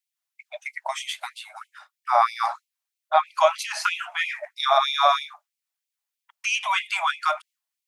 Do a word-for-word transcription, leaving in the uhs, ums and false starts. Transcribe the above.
देखने की कोशिश कीजिएगा। हाँ, आप कौन से साइड में टी ट्वेंटी वर्ल्ड कप